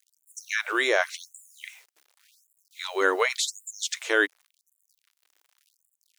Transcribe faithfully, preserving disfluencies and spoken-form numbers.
and reaction. You'll wear weights to carry